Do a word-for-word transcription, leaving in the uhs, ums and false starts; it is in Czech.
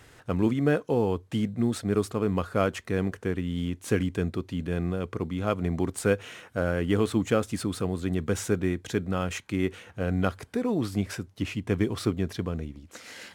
Mluvíme o týdnu s Miroslavem Macháčkem, který celý tento týden probíhá v Nymburce. Jeho součástí jsou samozřejmě besedy, přednášky. Na kterou z nich se těšíte vy osobně třeba nejvíc?